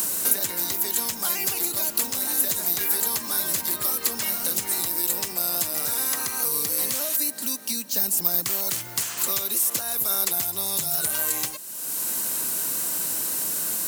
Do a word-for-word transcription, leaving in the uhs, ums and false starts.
Tell me if you don't mind, would you come to mine? Tell me if you don't mind, would you come to mine? Tell me if you don't mind. I know if it look you chance, my brother, for this life and another life.